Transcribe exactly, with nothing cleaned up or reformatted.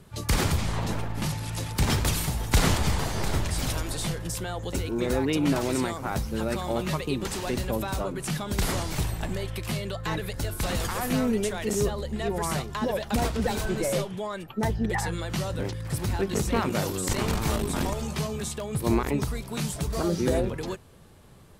Literally no one in my class. They're like all fucking big old stuff. I'd make a candle out of it if I ever found it. Try to sell it, never sell out of it. I probably only sell one. It's in my brother, cause we have the same clothes, same clothes, homegrown, stones from the creek we used to roam.